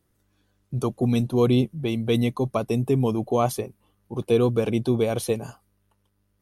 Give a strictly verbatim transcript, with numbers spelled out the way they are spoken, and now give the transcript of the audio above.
Dokumentu hori behin-behineko patente modukoa zen, urtero berritu behar zena.